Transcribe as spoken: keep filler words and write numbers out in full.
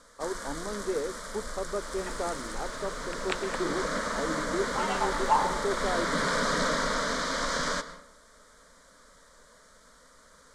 ಅವ್ರ ಅಮ್ಮಂಗೆ ಪುಟ್ ಹಬ್ಬಕ್ಕೆ ಅಂತ ಲ್ಯಾಪ್ಟಾಪ್ ತಂದ್ಕೊಟ್ಟಿದ್ದು ಅವಳಿಗೆ ಸಂತೋಷ ಆಯಿತು.